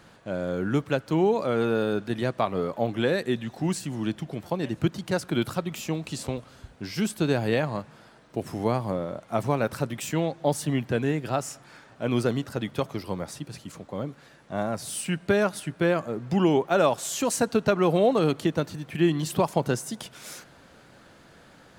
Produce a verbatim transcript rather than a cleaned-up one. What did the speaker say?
Euh, le plateau, euh, Delia parle anglais et du coup, si vous voulez tout comprendre, il y a des petits casques de traduction qui sont juste derrière pour pouvoir euh, avoir la traduction en simultané grâce à nos amis traducteurs que je remercie parce qu'ils font quand même un super, super euh, boulot. Alors, sur cette table ronde euh, qui est intitulée « Une histoire fantastique »,